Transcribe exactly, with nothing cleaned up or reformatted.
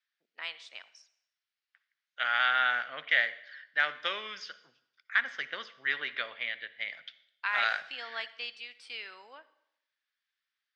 Nine Inch Nails. Ah, uh, okay. Now those, honestly, those really go hand in hand. I uh, feel like they do too.